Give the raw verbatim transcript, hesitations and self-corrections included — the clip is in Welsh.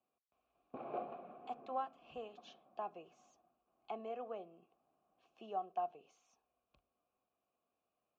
Edward H Davies, Emyr Wyn, Ffion Davies.